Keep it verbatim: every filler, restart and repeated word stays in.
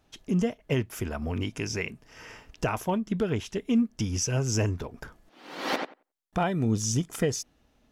in der Elbphilharmonie gesehen. Davon die Berichte in dieser Sendung. Bei Musikfest